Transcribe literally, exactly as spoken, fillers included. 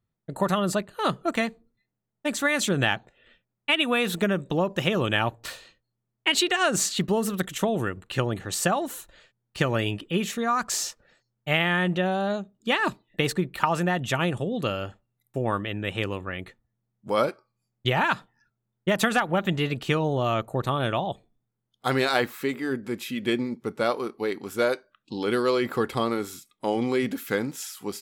And Cortana's like, oh, okay. Thanks for answering that. Anyways, we're gonna blow up the Halo now. And she does. She blows up the control room, killing herself, killing Atriox, and uh, yeah, basically causing that giant hole to form in the Halo ring. What? Yeah. Yeah, it turns out Weapon didn't kill uh, Cortana at all. I mean, I figured that she didn't, but that was... Wait, was that literally Cortana's only defense? Was